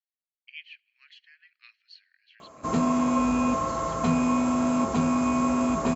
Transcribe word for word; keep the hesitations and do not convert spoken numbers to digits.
Each watchstanding officer is responsible.